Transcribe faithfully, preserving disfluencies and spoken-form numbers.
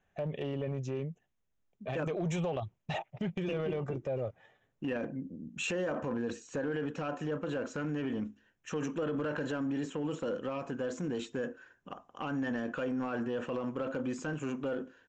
hem eğleneceğim hem ya, de ucuz olan. Bir de böyle bir kriter var. Ya şey yapabilirsin. Sen öyle bir tatil yapacaksan ne bileyim çocukları bırakacağın birisi olursa rahat edersin de işte annene, kayınvalideye falan bırakabilsen çocuklar